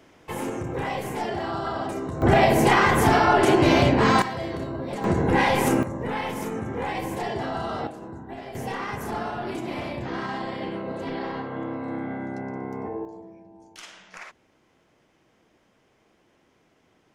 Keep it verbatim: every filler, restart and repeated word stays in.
Praise the Lord. Praise God's holy name. Hallelujah. Praise, praise, praise the Lord. Praise God's holy name. Hallelujah.